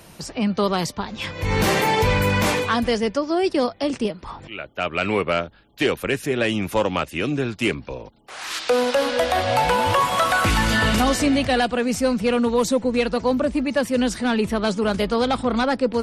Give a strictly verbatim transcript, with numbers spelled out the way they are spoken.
en toda España. Antes de todo ello, el tiempo. La tabla nueva te ofrece la información del tiempo. Nos indica la previsión cielo nuboso cubierto con precipitaciones generalizadas durante toda la jornada que puede